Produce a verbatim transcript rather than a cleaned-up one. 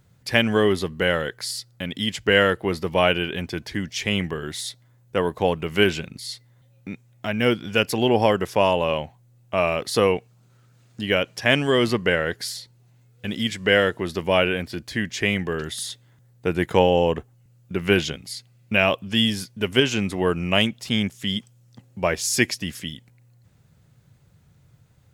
ten rows of barracks, and each barrack was divided into two chambers that were called divisions. I know that's a little hard to follow. Uh, so you got ten rows of barracks, and each barrack was divided into two chambers that they called divisions. Now, these divisions were nineteen feet by sixty feet.